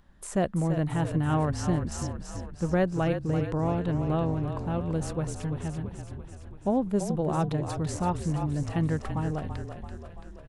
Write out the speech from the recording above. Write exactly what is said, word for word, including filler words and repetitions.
Set more than half an hour since, the red light lay broad and low in the cloudless western heaven. All visible objects were softening in the tender twilight.